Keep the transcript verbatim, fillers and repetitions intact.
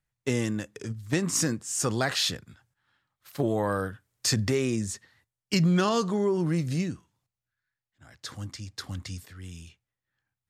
in Vincent's selection for today's inaugural review in our twenty twenty-three